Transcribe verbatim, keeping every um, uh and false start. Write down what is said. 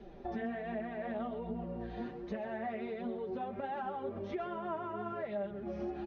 Tell tales about giants